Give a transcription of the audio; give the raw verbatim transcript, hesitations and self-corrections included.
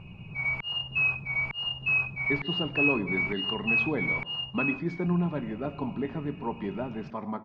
Estos alcaloides del cornezuelo manifiestan una variedad compleja de propiedades farmacológicas.